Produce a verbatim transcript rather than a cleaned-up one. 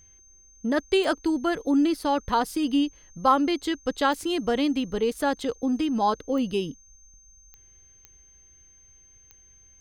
नत्ती अक्तूबर उन्नी सौ ठासी गी बाम्बे च पचासियें ब'रें दी बरेसा च उं'दी मौत होई गेई।